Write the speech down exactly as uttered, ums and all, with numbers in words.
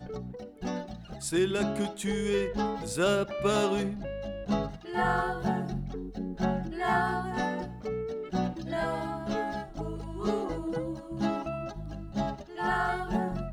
C'est là que tu es apparu. Love, love, love, ooh, love.